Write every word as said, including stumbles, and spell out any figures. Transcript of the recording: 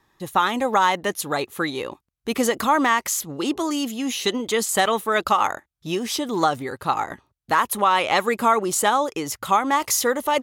to find a ride that's right for you. Because at CarMax, we believe you shouldn't just settle for a car. You should love your car. That's why every car we sell is CarMax certified